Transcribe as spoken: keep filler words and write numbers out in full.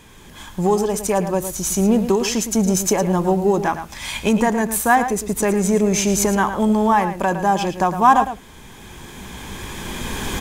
в возрасте от двадцати семи до шестидесяти одного года. Интернет-сайты, специализирующиеся на онлайн-продаже товаров,